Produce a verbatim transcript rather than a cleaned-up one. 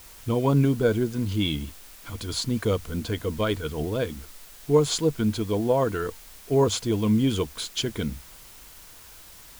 No one knew better than he how to sneak up and take a bite at a leg, or slip into the larder, or steal a Muzhok's chicken.